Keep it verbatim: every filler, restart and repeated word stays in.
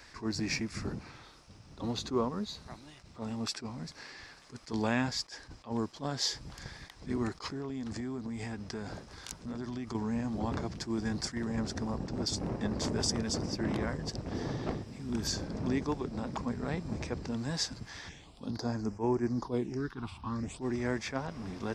towards these sheep for almost two hours? Probably. Probably almost two hours. But the last hour plus, they were clearly in view, and we had uh, another legal ram walk up to it, then three rams come up to us and investigate us at thirty yards. He was legal, but not quite right, and we kept on this. And one time the bow didn't quite work on a forty yard shot, and we let